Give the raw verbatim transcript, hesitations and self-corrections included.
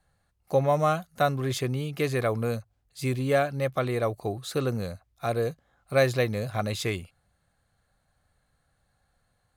गमामा दानब्रैसोनि गेजेरावनो जिरिया नेपालि रावखौ सोलोङो आरो रायज्लायनो हानायसै।